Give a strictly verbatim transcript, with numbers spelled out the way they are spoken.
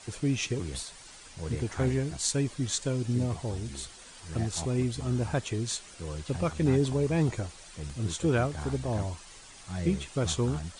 The three ships, with the treasure safely stowed in their holds, and the slaves under hatches, the buccaneers weighed anchor and stood out for the bar. Each vessel